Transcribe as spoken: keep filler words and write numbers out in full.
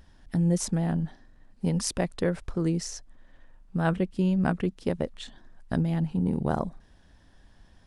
And this man, the inspector of police, Mavriky Mavrikyevich, a man he knew well.